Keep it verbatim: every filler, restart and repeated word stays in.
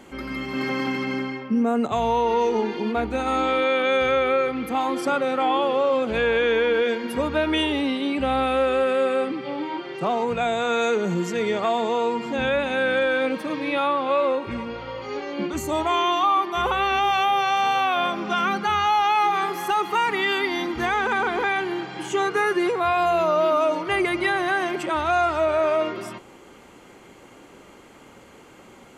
من آمدم تا سر راه تو بمیرم، تا لحظه آخر تو بیایی به سراغم. بعد از سفر این دل شده دیوانه یک کس.